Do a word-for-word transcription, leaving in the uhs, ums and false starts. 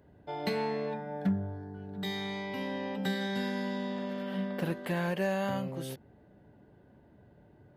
Terkadang ku